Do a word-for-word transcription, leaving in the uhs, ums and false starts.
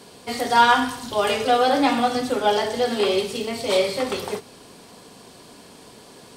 cauliflower നമ്മളൊന്ന് ചൂടുവെള്ളത്തിലൊന്ന് വേവിച്ചതിന് ശേഷം